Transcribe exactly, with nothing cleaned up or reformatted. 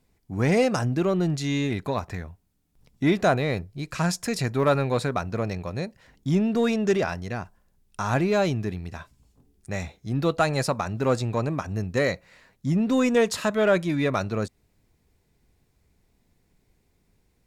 왜 만들었는지일 것 같아요. 일단은 이 카스트 제도라는 것을 만들어낸 거는 인도인들이 아니라 아리아인들입니다. 네, 인도 땅에서 만들어진 거는 맞는데 인도인을 차별하기 위해 만들어진